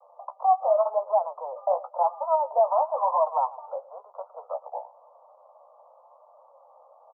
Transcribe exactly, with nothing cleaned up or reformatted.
Катеро для Янки. Екстра сила для вашого горла. Без містика з кислотного.